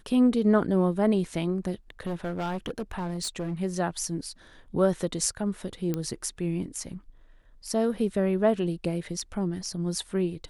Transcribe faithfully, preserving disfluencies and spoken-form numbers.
King did not know of anything that could have arrived at the palace during his absence worth the discomfort he was experiencing, so he very readily gave his promise and was freed.